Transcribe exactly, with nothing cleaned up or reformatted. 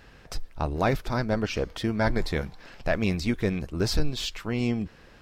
A lifetime membership to Magnatune. That means you can listen, stream,